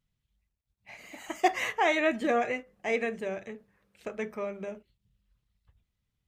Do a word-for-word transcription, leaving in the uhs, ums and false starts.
Hai ragione, hai ragione, sono d'accordo.